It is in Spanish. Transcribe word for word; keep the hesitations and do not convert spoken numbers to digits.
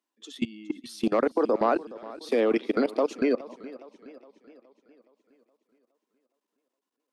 De hecho, si, si no recuerdo mal, se originó en Estados Unidos.